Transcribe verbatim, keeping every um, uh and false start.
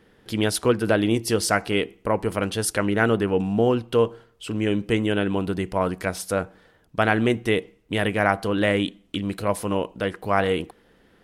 Chi mi ascolta dall'inizio sa che proprio Francesca Milano devo molto sul mio impegno nel mondo dei podcast. Banalmente mi ha regalato lei il microfono dal quale